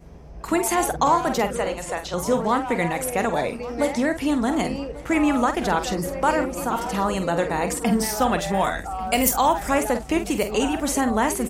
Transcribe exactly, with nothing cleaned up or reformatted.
Quince has all the jet-setting essentials you'll want for your next getaway, like European linen, premium luggage options, buttery soft Italian leather bags, and so much more. And is all priced at fifty to eighty percent less than